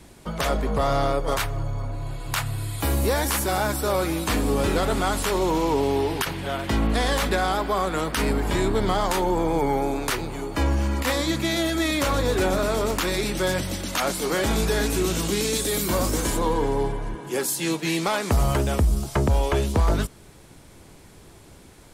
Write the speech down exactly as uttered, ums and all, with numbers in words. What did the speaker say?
Papi, papa. Yes, I saw you, you a lot of my soul, and I wanna be with you in my home. Can you give me all your love, baby? I surrender to the rhythm of your soul. Yes, you'll be my mother, always wanna